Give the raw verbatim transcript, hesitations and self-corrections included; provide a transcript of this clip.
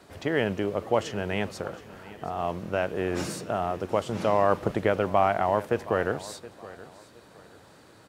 Cafeteria and do a question and answer. Um, that is, uh, the questions are put together by our fifth graders.